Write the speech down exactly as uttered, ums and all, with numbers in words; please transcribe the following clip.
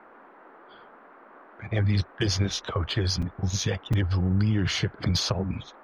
Many of these business coaches and executive leadership consultants